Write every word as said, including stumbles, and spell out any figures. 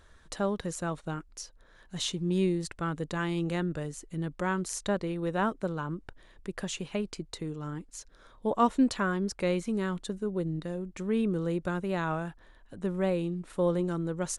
told herself that, as she mused by the dying embers in a brown study without the lamp because she hated two lights, or oftentimes gazing out of the window dreamily by the hour at the rain falling on the rusty